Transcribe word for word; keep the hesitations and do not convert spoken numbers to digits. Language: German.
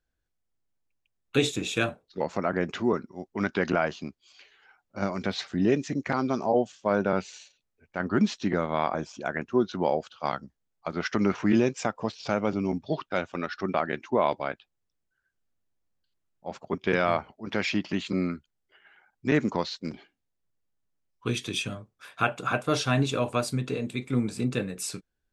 Richtig, ja. So auch von Agenturen u und dergleichen. Äh, und das Freelancing kam dann auf, weil das dann günstiger war, als die Agentur zu beauftragen. Also Stunde Freelancer kostet teilweise nur einen Bruchteil von einer Stunde Agenturarbeit. Aufgrund der unterschiedlichen Nebenkosten. Richtig, ja. Hat, hat wahrscheinlich auch was mit der Entwicklung des Internets zu tun.